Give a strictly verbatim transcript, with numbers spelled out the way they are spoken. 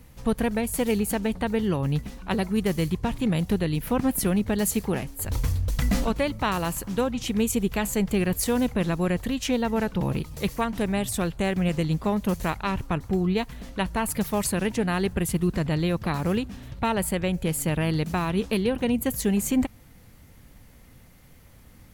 potrebbe essere Elisabetta Belloni, alla guida del Dipartimento delle Informazioni per la Sicurezza. Hotel Palace, dodici mesi di cassa integrazione per lavoratrici e lavoratori. È quanto emerso al termine dell'incontro tra ARPAL Puglia, la task force regionale presieduta da Leo Caroli, Palace Eventi S R L Bari e le organizzazioni sindacali.